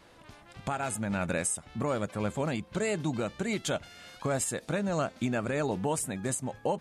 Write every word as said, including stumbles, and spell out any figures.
Pa razmena adresa, brojeva telefona i preduga priča koja se prenela i na vrelo Bosne, gde smo